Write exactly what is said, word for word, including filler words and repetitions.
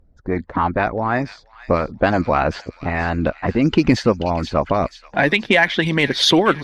good combat-wise, but Venom Blast, and I think he can still blow himself up. I think he actually he made a sword